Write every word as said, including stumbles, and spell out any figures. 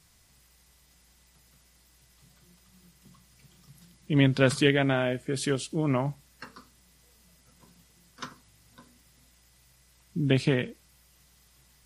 Y mientras llegan a Efesios uno, deje